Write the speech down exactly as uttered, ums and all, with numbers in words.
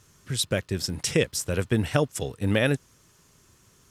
perspectives and tips that have been helpful in managing